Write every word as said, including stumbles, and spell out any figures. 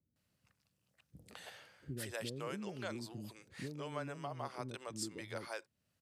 Vielleicht neuen Umgang suchen. Nur meine Mama hat immer zu mir gehalten,